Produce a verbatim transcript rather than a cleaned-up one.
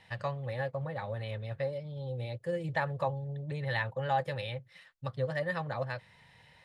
À, con mẹ ơi con mới đậu rồi nè, mẹ phải, mẹ cứ yên tâm, con đi này làm con lo cho mẹ, mặc dù có thể nó không đậu thật.